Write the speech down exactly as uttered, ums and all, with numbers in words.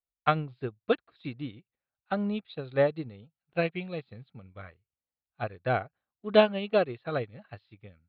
आं जोबोद खुसिदि आंनि फिसाज्लाया दिनै ड्राइभिं लाइसेन्स मोनबाय आरो दा उदाङै गारि सालायनो हासिगोन।